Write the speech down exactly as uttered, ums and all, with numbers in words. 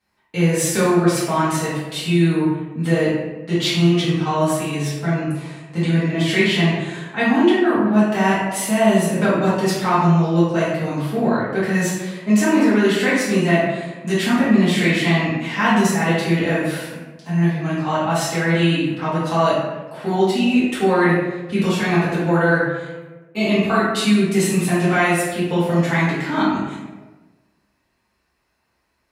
is so responsive to the the change in policies from the new administration. I wonder what that says about what this problem will look like going forward, because in some ways it really strikes me that the Trump administration had this attitude of, I don't know if you want to call it austerity, you could probably call it cruelty toward people showing up at the border, in part to disincentivize people from trying to come.